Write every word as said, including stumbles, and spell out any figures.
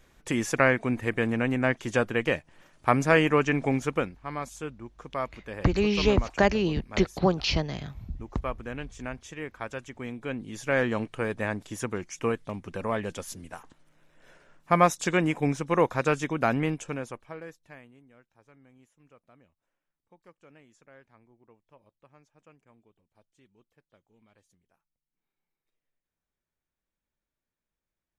이스라엘군 대변인은 이날 기자들에게 밤사이 이루어진 공습은 하마스 누크바 부대에 초점을 맞췄다고 말했습니다. 누크바 부대는 지난 칠일 가자지구 인근 이스라엘 영토에 대한 기습을 주도했던 부대로 알려졌습니다. 하마스 측은 이 공습으로 가자지구 난민촌에서 팔레스타인인 열다섯 명이 숨졌다며 폭격 전에 이스라엘 당국으로부터 어떠한 사전 경고도 받지 못했다고 말했습니다.